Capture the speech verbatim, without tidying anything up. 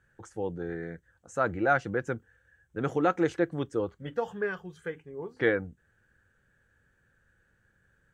אוקספורד עשה, גילה שבעצם זה מחולק לשתי קבוצות. מתוך מאה אחוז פייק ניוז? כן.